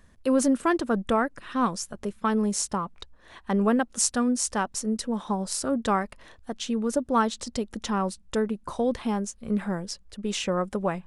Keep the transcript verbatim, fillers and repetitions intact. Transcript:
It was in front of a dark house that they finally stopped, and went up the stone steps into a hall so dark that she was obliged to take the child's dirty, cold hands in hers to be sure of the way.